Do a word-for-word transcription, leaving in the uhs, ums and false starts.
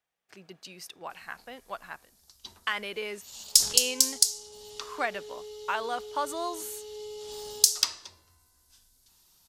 deduced what happened, what happened. And it is incredible. I love puzzles.